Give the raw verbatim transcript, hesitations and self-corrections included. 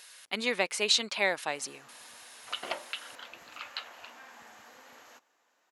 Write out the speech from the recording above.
and your vexation terrifies you.